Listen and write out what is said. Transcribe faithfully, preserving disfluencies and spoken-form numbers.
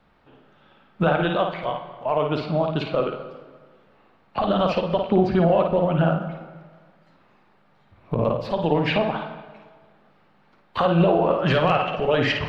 ذهب للأقصى وعرج بالسماوات السبع، قال أنا صدقته فيما أكبر من هذا، فصدره انشرح. قال لو جماعة قريش